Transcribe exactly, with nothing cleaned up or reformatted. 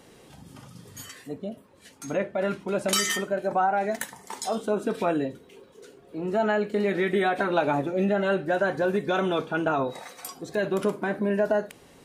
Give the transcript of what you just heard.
देखिए brake pedal full assembly खुल करके बाहर आ गया। अब सबसे पहले इंजन ऑयल के लिए रेडिएटर लगा है, जो इंजन ऑयल ज़्यादा जल्दी गर्म ना हो, ठंडा हो। उसका दो ठो पाइप मिल जाता है,